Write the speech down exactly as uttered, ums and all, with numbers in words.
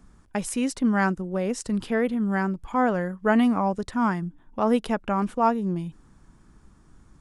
I seized him round the waist and carried him round the parlour, running all the time, while he kept on flogging me.